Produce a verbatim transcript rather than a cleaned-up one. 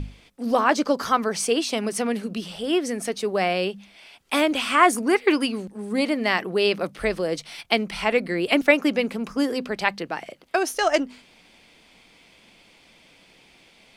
logical conversation with someone who behaves in such a way and has literally ridden that wave of privilege and pedigree and frankly been completely protected by it. Oh, still, and